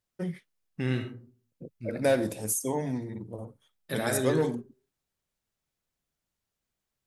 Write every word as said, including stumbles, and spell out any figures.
امم. أجنبي تحسهم العيال بالنسبة اللي لهم.